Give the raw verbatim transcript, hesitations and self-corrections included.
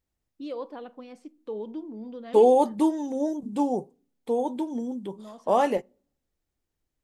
E outra, ela conhece todo mundo, né, menina? Todo mundo, todo mundo. Nossa, ela. Olha.